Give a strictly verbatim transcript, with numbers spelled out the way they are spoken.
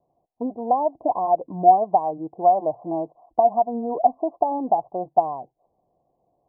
We'd love to add more value to our listeners by having you assist our investors by